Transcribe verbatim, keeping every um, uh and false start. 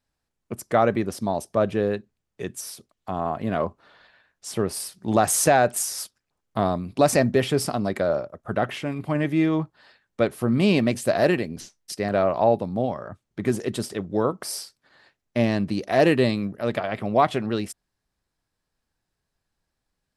it's got to be the smallest budget. It's, uh, you know, sort of less sets, um, less ambitious on like a, a production point of view. But for me, it makes the editing stand out all the more because it just, it works. And the editing, like I, I can watch it and really